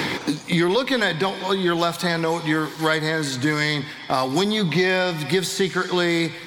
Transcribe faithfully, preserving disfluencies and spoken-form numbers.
You're looking at, don't let your left hand know what your right hand is doing. Uh, when you give, give secretly.